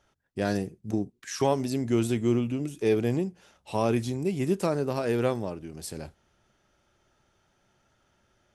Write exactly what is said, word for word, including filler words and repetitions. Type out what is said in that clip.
Yani bu şu an bizim gözle görüldüğümüz evrenin haricinde yedi tane daha evren var diyor mesela.